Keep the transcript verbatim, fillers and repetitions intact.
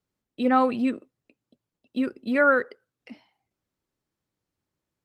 You know, you you you're